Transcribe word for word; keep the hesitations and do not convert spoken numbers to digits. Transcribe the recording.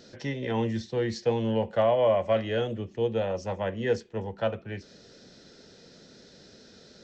Aqui onde estou, estão no local avaliando todas as avarias provocadas por esse